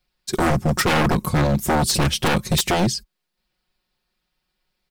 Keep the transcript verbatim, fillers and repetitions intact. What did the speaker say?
to audibletrial.com forward slash dark histories.